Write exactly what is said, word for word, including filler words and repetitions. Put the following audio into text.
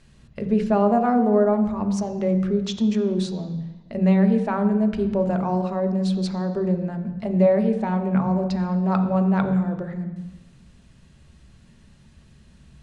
It befell that our Lord on Palm Sunday preached in Jerusalem, and there he found in the people that all hardness was harbored in them, and there he found in all the town not one that would harbor him.